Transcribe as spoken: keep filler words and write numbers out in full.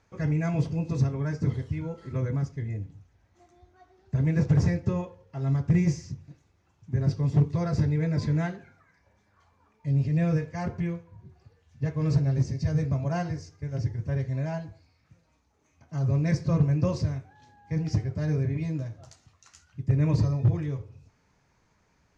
Caminamos juntos a lograr este objetivo y lo demás que viene. También les presento a la matriz de las constructoras a nivel nacional, el ingeniero del Carpio, ya conocen a la licenciada Irma Morales, que es la secretaria general, a don Néstor Mendoza, que es mi secretario de Vivienda, y tenemos a don Julio,